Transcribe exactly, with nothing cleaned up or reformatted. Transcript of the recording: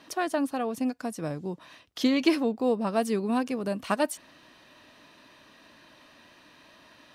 철장사라고 생각하지 말고 길게 보고 바가지 요금하기보다는 다 같이